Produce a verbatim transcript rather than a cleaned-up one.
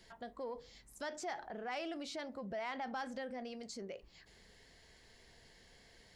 స్వచ్ఛ రైలు machine కు brand ambassador గా నియమించింది.